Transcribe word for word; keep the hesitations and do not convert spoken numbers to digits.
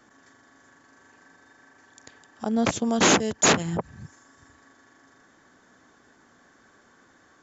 она сумасшедшая